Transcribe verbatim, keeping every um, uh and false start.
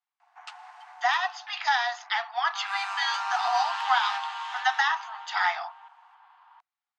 That's because I want to remove the old grout from the bathroom tile.